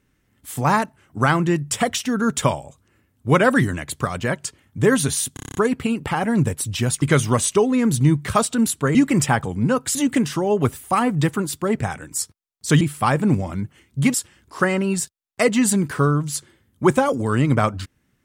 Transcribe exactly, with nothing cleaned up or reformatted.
Flat, rounded, textured, or tall. Whatever your next project, there's a spray paint pattern that's just because Rust-Oleum's new custom spray, you can tackle nooks you control with five different spray patterns. So you five in one gives crannies, edges, and curves without worrying about